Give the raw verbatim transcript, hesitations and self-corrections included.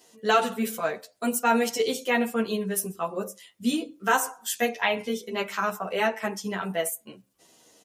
lautet wie folgt. Und zwar möchte ich gerne von Ihnen wissen, Frau Hurz, wie, was schmeckt eigentlich in der K V R-Kantine am besten?